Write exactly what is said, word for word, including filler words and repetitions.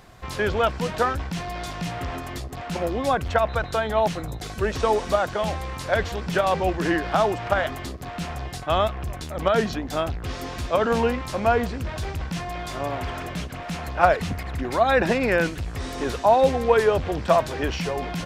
See his left foot turn? Come on, we're going to chop that thing off and re-sew it back on. Excellent job over here. How was Pat? Huh? Amazing, huh? Utterly amazing. Uh, hey, your right hand is all the way up on top of his shoulder.